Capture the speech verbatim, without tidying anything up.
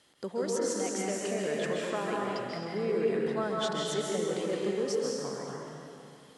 The horses next their carriage were frightened and reared and plunged as if they would hit the Whistler party.